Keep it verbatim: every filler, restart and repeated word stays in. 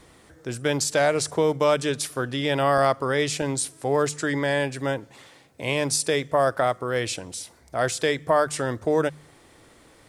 There's been status quo budgets for D N R operations, forestry management, and state park operations. Our state parks are important.